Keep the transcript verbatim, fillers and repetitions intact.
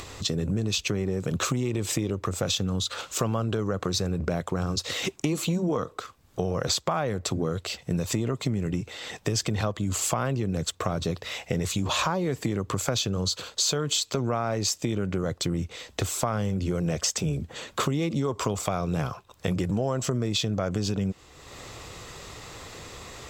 and administrative and creative theater professionals from underrepresented backgrounds. If you work or aspire to work in the theater community, this can help you find your next project. And if you hire theater professionals, search the Rise Theater Directory to find your next team. Create your profile now and get more information by visiting